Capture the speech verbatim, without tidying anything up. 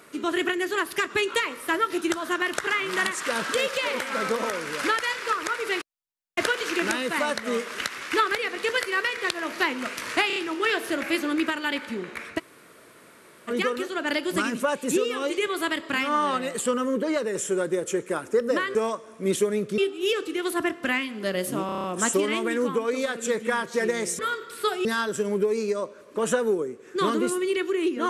Ti potrei prendere solo la scarpa in testa, non che ti devo saper prendere. Di che? Ma no, non mi fai e poi dici che ma mi infatti... offendo. No Maria, perché poi si lamenta che lo offendo. Ehi, non vuoi essere offeso, non mi parlare più. Perché anche solo per le cose ma che infatti io sono... ti devo saper prendere. No, sono venuto io adesso da te a cercarti, è vero? Ma... mi sono inchinato. Io, io ti devo saper prendere, so. Ma sono venuto io a cercarti adesso. Non so io. Sono venuto io. Cosa vuoi? No, non dovevo ti... venire pure io. No.